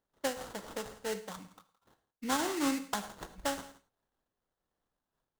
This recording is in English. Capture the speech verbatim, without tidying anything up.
first success, for example, now known as the